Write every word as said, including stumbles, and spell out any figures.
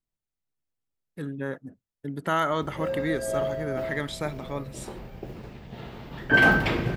ال- البتاع اه ده حوار كبير الصراحة كده، ده حاجة مش سهلة خالص.